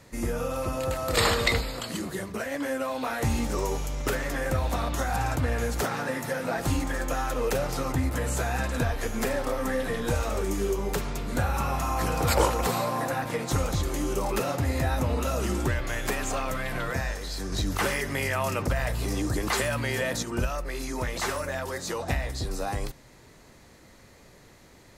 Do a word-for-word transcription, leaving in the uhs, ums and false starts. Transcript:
You can blame it on my ego, blame it on my pride, man, it's probably cause I keep it bottled up so deep inside that I could never really love you. Nah, cause I'm so wrong and I can't trust you. You don't love me, I don't love you. You reminisce our interactions, you played me on the back and you can tell me that you love me, you ain't show that with your actions. I ain't